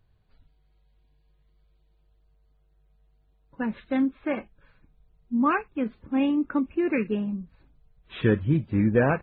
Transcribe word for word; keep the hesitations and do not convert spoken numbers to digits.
Question six. Mark is playing computer games. Should he do that?